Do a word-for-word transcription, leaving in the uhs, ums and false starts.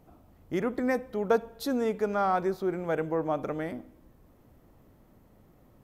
ഇരുട്ടിനെ തുടച്ചു നീക്കുന്ന ആദ്യ സൂര്യൻ വരുമ്പോൾ മാത്രമേ